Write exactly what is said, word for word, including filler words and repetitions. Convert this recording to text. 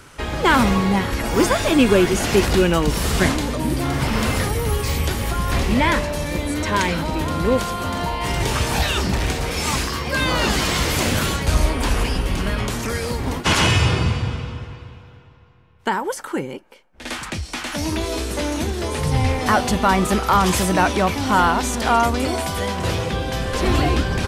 Now, now, is that any way to speak to an old friend? Now, it's time to be naughty. That was quick. Out to find some answers about your past, are we? Too late.